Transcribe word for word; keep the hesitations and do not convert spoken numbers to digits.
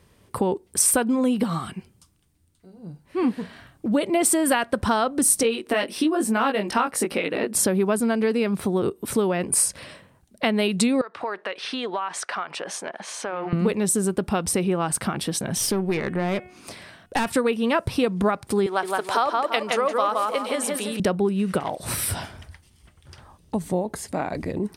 quote, suddenly gone. Hmm. Witnesses at the pub state that he was not intoxicated, so he wasn't under the influ- influence. And they do report that he lost consciousness. So mm-hmm. witnesses at the pub say he lost consciousness. So weird, right? After waking up, he abruptly left, left the, pub the pub and, and drove, drove off in his V W Golf. A Volkswagen.